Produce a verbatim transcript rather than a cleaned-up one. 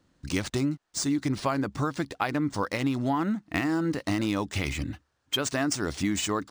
Gifting? So you can find the perfect item for anyone and any occasion. Just answer a few short